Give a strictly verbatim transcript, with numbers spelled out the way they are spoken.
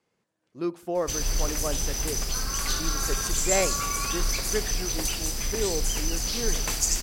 Luke four, verse twenty-one said this. Jesus said, today, this scripture is fulfilled in your hearing.